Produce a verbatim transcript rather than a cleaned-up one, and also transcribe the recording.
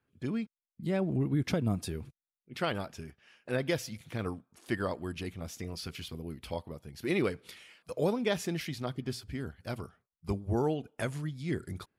Do we? Yeah, we, we tried not to. We try not to. And I guess you can kind of figure out where Jake and I stand on stuff just by the way we talk about things. But anyway, the oil and gas industry is not going to disappear ever. The world every year, including